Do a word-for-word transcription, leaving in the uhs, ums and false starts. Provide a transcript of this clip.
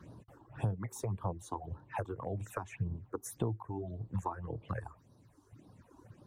Her mixing console had an old-fashioned but still cool vinyl player.